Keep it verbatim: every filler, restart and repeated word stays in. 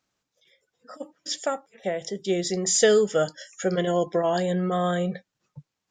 The cup was fabricated using silver from an O'Brien mine.